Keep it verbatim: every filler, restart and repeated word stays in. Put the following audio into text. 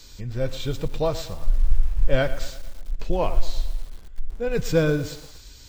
means that's just a plus sign. X plus. Then it says